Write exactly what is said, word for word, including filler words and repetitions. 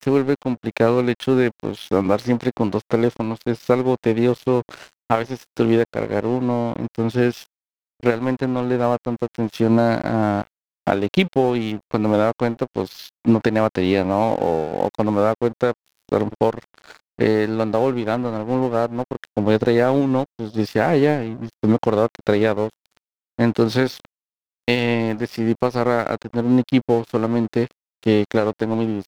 se vuelve complicado el hecho de, pues, andar siempre con dos teléfonos. Es algo tedioso, a veces se te olvida cargar uno, entonces realmente no le daba tanta atención a, a al equipo, y cuando me daba cuenta, pues, no tenía batería, ¿no? O, o cuando me daba cuenta, pues, a lo mejor eh, lo andaba olvidando en algún lugar, ¿no? Porque como ya traía uno, pues decía, ah, ya, y después me acordaba que traía dos. Entonces, eh, decidí pasar a, a tener un equipo solamente, que claro, tengo mis